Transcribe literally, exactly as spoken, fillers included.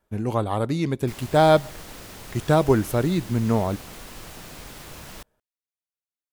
اللغة العربية مثل كتاب كتابه الفريد من نوعه.